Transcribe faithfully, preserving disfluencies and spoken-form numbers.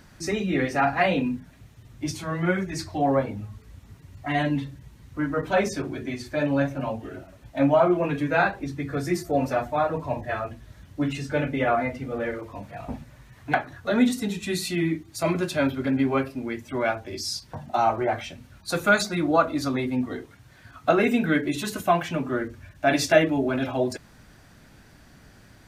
See here is our aim is to remove this chlorine and we replace it with this phenylethanol group. And why we want to do that is because this forms our final compound, which is going to be our antimalarial compound. Now, let me just introduce you some of the terms we're going to be working with throughout this uh, reaction. So firstly, what is a leaving group? A leaving group is just a functional group that is stable when it holds